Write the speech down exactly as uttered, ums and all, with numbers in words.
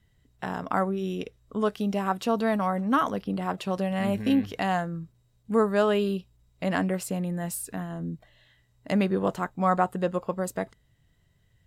um, are we looking to have children or not looking to have children? And mm-hmm. I think um, we're really in understanding this, um, and maybe we'll talk more about the biblical perspective.